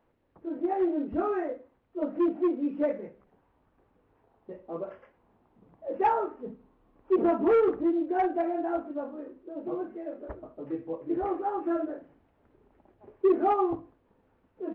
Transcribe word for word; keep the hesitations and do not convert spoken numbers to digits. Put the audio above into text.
To zjelim wziąłem, to wszyscy siebie. Aber Sauce! Die Verbrüht sind die ganze Zeit aus der Verbrüht. Das ist so was. Die kommt auch anders. Die kommt, das